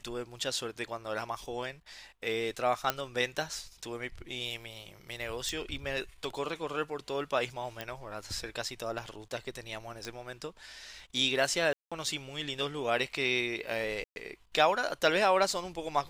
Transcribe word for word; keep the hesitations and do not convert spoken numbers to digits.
tuve mucha suerte cuando era más joven, eh, trabajando en ventas. Tuve mi, mi, mi- mi negocio y me tocó recorrer por todo el país más o menos, ¿verdad? Hacer casi todas las rutas que teníamos en ese momento. Y gracias a eso conocí muy lindos lugares que, eh, que ahora, tal vez ahora son un poco más